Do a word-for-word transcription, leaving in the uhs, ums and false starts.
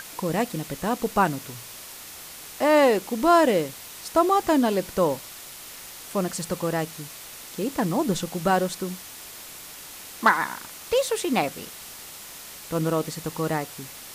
κοράκι να πετά από πάνω του. «Ε, κουμπάρε, σταμάτα ένα λεπτό», φώναξε στο κοράκι και ήταν όντως ο κουμπάρος του. «Μα τι σου συνέβη?» τον ρώτησε το κοράκι